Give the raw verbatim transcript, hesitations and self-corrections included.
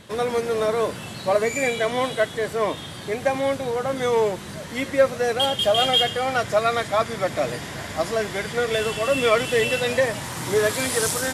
వందల మంది ఉన్నారు, వాళ్ళ దగ్గర ఇంత అమౌంట్ కట్ చేసాం, ఇంత అమౌంట్ కూడా మేము ఈపీఎఫ్ దగ్గర చలానా కట్టామని ఆ చలానా కాపీ పెట్టాలి. అసలు అది పెడుతున్నారు లేదో కూడా మేము అడుగుతాం. ఎందుకంటే మీ దగ్గర నుంచి రిప్రజెంట్